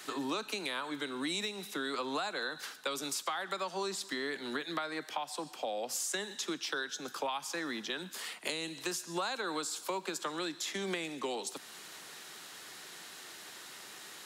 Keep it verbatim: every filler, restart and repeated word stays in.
looking at, we've been reading through a letter that was inspired by the Holy Spirit and written by the Apostle Paul, sent to a church in the Colossae region. And this letter was focused on really two main goals.